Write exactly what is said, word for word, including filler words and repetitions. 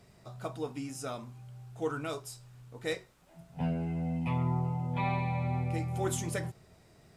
a couple of these um, quarter notes. Okay. Okay, fourth string, second.